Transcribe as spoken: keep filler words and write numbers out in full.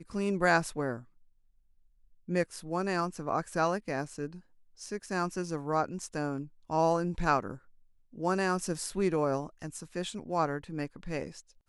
To clean brassware, mix one ounce of oxalic acid, six ounces of rotten stone, all in powder, one ounce of sweet oil, and sufficient water to make a paste.